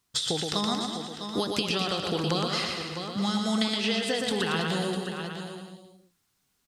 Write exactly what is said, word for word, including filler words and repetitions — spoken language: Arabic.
السلطان وتجارة البحر ومناجزة العدو.